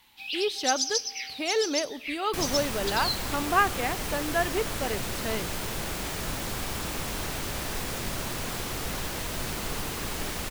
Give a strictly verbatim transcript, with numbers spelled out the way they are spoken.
ई शब्द खेलमे उपयोग होयवला खम्भाकेँ सन्दर्भित करैत छै।